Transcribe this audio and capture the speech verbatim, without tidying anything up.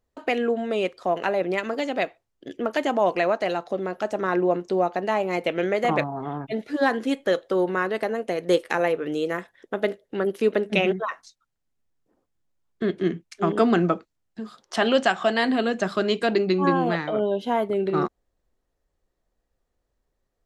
เป็นรูมเมทของอะไรแบบเนี้ยมันก็จะแบบมันก็จะบอกเลยว่าแต่ละคนมันก็จะมารวมตัวกันได้ไงแต่มันไม่ได้อ๋อแบบเป็นเพื่อนที่เติบโตมาด้วยกันตั้งแต่เด็กอะไรแบบนี้นะมันเป็นมันฟีลเป็นอือฮึแก๊งอะอืมอืมอ๋อก็เหมืออืมนแบบฉันรู้จักคนนั้นเธอรู้จักคนนี้ก็ดึงดึงใช่ดึงมาเออแบบใช่ดึงดึอ๋อง